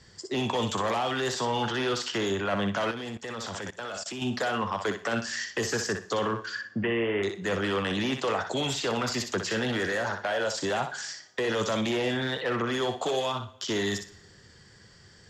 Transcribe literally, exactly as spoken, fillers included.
incontrolables, son ríos que lamentablemente nos afectan las fincas, nos afectan ese sector de, de Río Negrito, La Cuncia, unas inspecciones y veredas acá de la ciudad, pero también el río Coa, que es